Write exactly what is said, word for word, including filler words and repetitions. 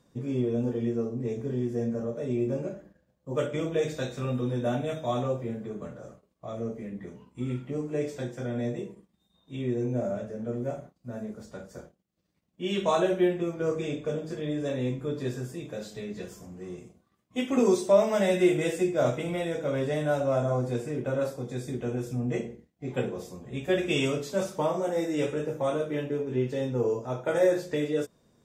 మీకు ఈ విధంగా రిలీజ్ అవుతుంది. ఎగ్ రిలీజ్ అయిన తర్వాత ఈ విధంగా ఒక ట్యూబ్ లైక్ స్ట్రక్చర్ ఉంటుంది. దాన్నే ఫాలోపియన్ ట్యూబ్ అంటారు. Fallopian tube. ఈ ట్యూబ్ లైక్ స్ట్రక్చర్ అనేది ఈ విధంగా జనరల్ గా దాని యొక్క స్ట్రక్చర్. ఈ ఫాలోపియన్ ట్యూబ్ లోకి ఇక్కడ నుంచి రిలీజ్ అయిన ఎగ్ వచ్చేసేసి ఇక్కడ స్టే చేస్తుంది. ఇప్పుడు స్పర్మ్ అనేది బేసిక్ గా ఫీమేల్ యొక్క వెజైనా ద్వారా వచ్చేసి యుటరస్ వచ్చేసి యుటరస్ నుండి ఇక్కడికి వస్తుంది. ఇక్కడికి వచ్చిన స్పర్మ్ అనేది ఎప్పుడైతే ఫాలోపియన్ ట్యూబ్ రీచ్ అయిందో అక్కడే స్టే చేస్తుంది.